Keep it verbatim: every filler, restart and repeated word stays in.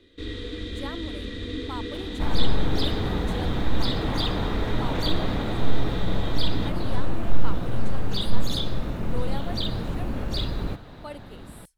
ज्यामुळे पापणीच्या अनेक राज्य पापणी आणि यामुळे पापणीच्या केसांचे डोळ्यावर घर्षण होते. पडकेस